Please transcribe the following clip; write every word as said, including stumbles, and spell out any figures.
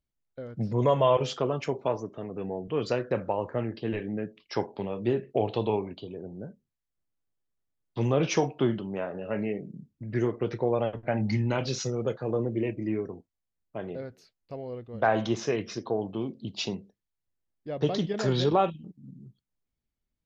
Evet. Buna maruz kalan çok fazla tanıdığım oldu. Özellikle Balkan ülkelerinde çok buna, bir Orta Doğu ülkelerinde. Bunları çok duydum yani. Hani bürokratik olarak hani günlerce sınırda kalanı bile biliyorum. Hani Evet. Tam olarak öyle. belgesi eksik olduğu için. Ya ben Peki genelde tırcılar